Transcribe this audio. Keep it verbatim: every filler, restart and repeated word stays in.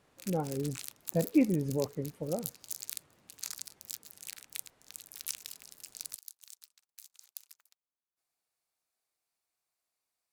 knows that it is working for us.